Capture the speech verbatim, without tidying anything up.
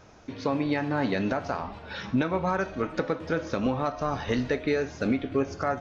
स्वामी यांना यंदाचा नवभारत वृत्तपत्र समूहाचा हेल्थ केअर समिट पुरस्कार